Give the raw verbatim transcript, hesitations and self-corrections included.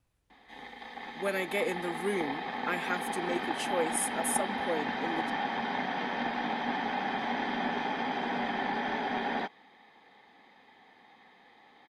when I get in the room, I have to make a choice at some point in the